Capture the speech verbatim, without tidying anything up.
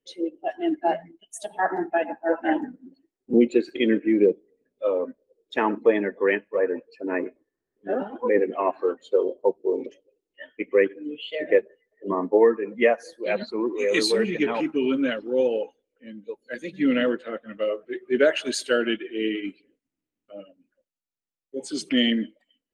to equipment, but it's department by department. We just interviewed a um, town planner grant writer tonight. Oh. Made an offer, so hopefully it'd be great to get him on board. And yes, absolutely. As soon as you get help. people in that role, and I think you and I were talking about, they've actually started a, um, what's his name?